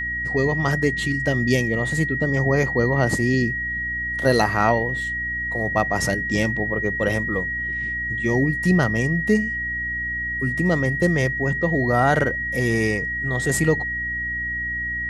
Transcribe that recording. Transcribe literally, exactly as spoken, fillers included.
juegos más de chill también. Yo no sé si tú también juegues juegos así relajados, como para pasar el tiempo, porque por ejemplo, yo últimamente, últimamente me he puesto a jugar, eh, no sé si lo